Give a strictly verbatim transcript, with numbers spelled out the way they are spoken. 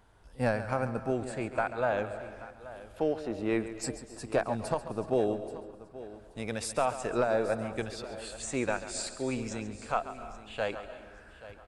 you know, having the ball teed that low forces you to, to get on top of the ball. You're going to start it low and you're going to sort of see that squeezing cut shape.